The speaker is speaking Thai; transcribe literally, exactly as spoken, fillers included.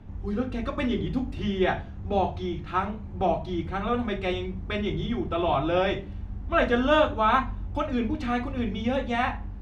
อุ้ยแล้วแกก็เป็นอย่างนี้ทุกทีอ่ะบอกกี่ครั้งบอกกี่ครั้งแล้วทำไมแกยังเป็นอย่างนี้อยู่ตลอดเลยเมื่อไหร่จะเลิกวะคนอื่นผู้ชายคนอื่นมีเยอะแยะ